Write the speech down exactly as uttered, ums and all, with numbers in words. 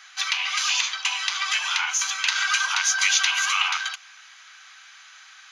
Du hast, du hast mich gefragt.